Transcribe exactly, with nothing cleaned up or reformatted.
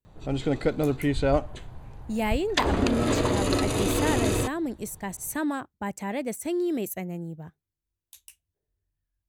So I'm just going to cut another piece out. Yayin da abin ya cika ake sa ran samun iska sama ba tare da sanyi mai tsanani ba.